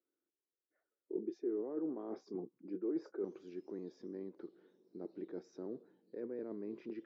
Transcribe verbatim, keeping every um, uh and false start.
Observar o máximo de dois campos de conhecimento na aplicação é meramente indicativo.